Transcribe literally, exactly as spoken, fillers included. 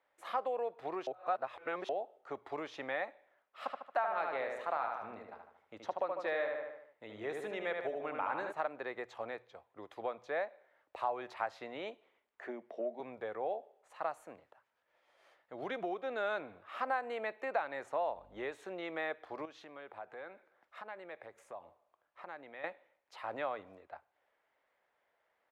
사도로 부르시고 그 부르심에 합당하게 살아갑니다. 이 첫 번째, 예수님의 복음을 많은 사람들에게 전했죠. 그리고 두 번째, 바울 자신이 그 복음대로 살았습니다. 우리 모두는 하나님의 뜻 안에서 예수님의 부르심을 받은 하나님의 백성, 하나님의 자녀입니다.